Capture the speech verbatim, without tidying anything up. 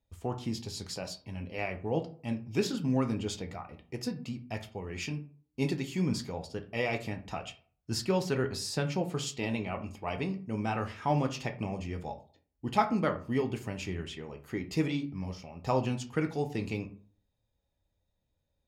The Four Keys to Success in an A I World. And this is more than just a guide. It's a deep exploration into the human skills that A I can't touch. The skills that are essential for standing out and thriving, no matter how much technology evolved. We're talking about real differentiators here, like creativity, emotional intelligence, critical thinking.